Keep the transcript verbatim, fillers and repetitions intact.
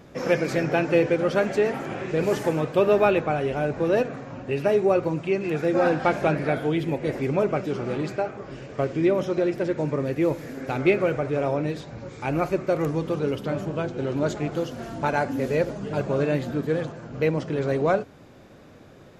Representante de Pedro Sánchez, vemos como todo vale para llegar al poder, les da igual con quién, les da igual el pacto antitransfugismo que firmó el Partido Socialista. El Partido Socialista se comprometió también con el Partido Aragonés a no aceptar los votos de los tránsfugas, de los no adscritos, para acceder al poder en las instituciones. Vemos que les da igual.